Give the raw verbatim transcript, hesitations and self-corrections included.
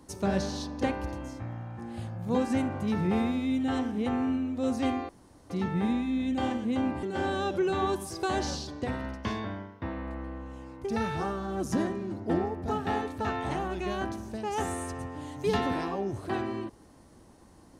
versteckt. Wo sind die Hühner hin? Wo sind die Hühner hin? Na, bloß versteckt. Der Hasenoper hält verärgert fest. Wir brauchen